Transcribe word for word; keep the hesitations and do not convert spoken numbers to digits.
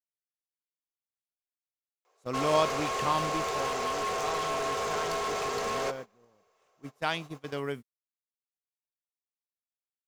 So, Lord, we come before you. We thank you for the word, Lord. We thank you for the rev-